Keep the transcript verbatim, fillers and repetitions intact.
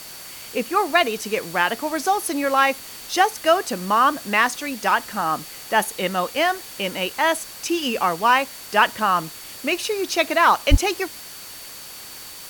If you're ready to get radical results in your life, just go to mom mastery dot com. That's M O M M A S T E R Y dot com. Make sure you check it out and take your